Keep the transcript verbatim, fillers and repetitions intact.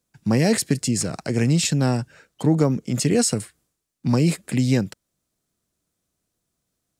Моя экспертиза ограничена кругом интересов моих клиентов.